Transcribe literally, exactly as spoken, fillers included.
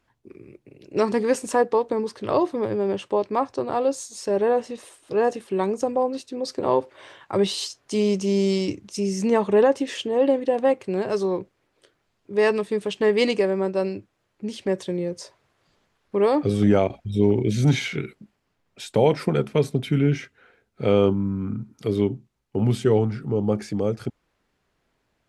Nach einer gewissen Zeit baut man Muskeln auf, wenn man immer mehr Sport macht und alles. Das ist ja relativ, relativ langsam bauen sich die Muskeln auf. Aber ich, die, die, die sind ja auch relativ schnell dann wieder weg, ne? Also werden auf jeden Fall schnell weniger, wenn man dann nicht mehr trainiert, oder? Also ja, also es ist nicht, es dauert schon etwas natürlich. Ähm, also man muss ja auch nicht immer maximal trainieren.